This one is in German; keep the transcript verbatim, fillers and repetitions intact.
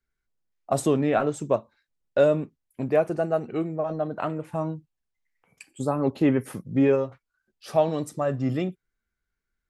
Ach so, nee, alles super. Ähm, und der hatte dann, dann irgendwann damit angefangen zu sagen, okay, wir, wir schauen uns mal die Links